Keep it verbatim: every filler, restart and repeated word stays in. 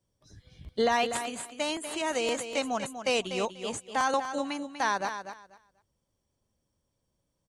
La existencia de este monasterio está documentada